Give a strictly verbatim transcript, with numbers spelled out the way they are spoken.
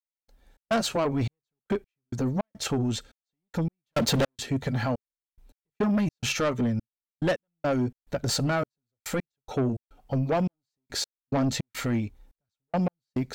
That's why we're here to equip you with the right tools so you can reach out to those who can help. If your mates are struggling, let them know that the Samaritans are free to call on one one six, one two three. That's one one six,